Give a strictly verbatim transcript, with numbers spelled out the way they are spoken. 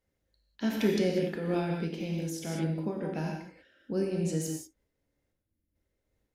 After David Garrard became the starting quarterback, Williams is